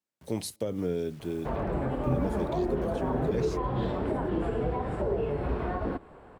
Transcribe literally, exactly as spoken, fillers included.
compte spam de, de la meuf avec qui j'étais parti au collège.